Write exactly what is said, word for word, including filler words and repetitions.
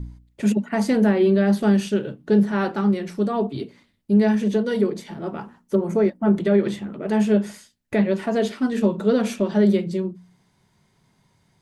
就是他现在应该算是跟他当年出道比，应该是真的有钱了吧？怎么说也算比较有钱了吧？但是感觉他在唱这首歌的时候，他的眼睛